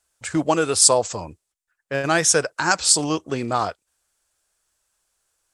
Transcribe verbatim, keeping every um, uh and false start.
who wanted a cell phone. And I said, absolutely not.